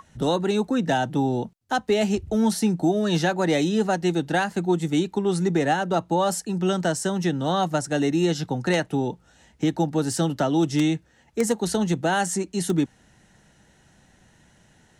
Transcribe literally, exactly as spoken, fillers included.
Dobrem o cuidado. A P R cento e cinquenta e um em Jaguariaíva teve o tráfego de veículos liberado após implantação de novas galerias de concreto, recomposição do talude, execução de base e sub